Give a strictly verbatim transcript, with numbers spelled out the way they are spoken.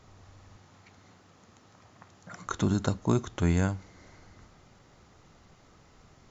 кто ты такой кто я